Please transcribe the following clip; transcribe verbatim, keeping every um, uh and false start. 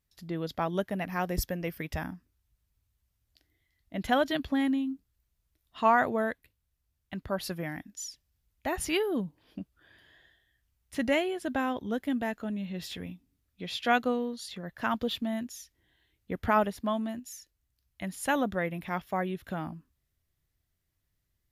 to do is by looking at how they spend their free time. Intelligent planning, hard work, and perseverance. That's you. Today is about looking back on your history, your struggles, your accomplishments, your proudest moments, and celebrating how far you've come.